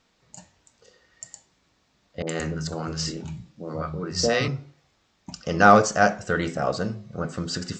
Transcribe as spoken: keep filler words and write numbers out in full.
And let's go on to see what, what he's saying. And now it's at thirty thousand. It went from sixty-four